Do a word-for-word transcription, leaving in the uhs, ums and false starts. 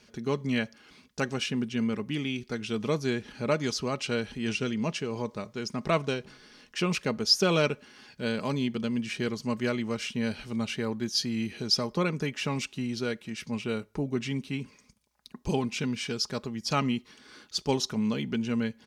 tygodnie. Tak właśnie będziemy robili. Także drodzy radiosłuchacze, jeżeli macie ochotę, to jest naprawdę książka bestseller. O niej będziemy dzisiaj rozmawiali właśnie w naszej audycji z autorem tej książki. Za jakieś może pół godzinki połączymy się z Katowicami, z Polską, no i będziemy